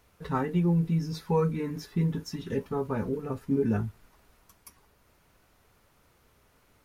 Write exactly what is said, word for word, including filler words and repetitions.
Verteidigung dieses Vorgehens findet sich etwa bei Olaf Müller.